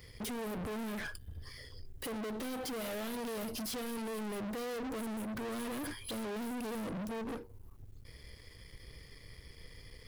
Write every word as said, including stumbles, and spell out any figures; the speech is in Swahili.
Juu ya duara, pembe tatu ya rangi ya kijani imebebwa na duara ya rangi ya bluu.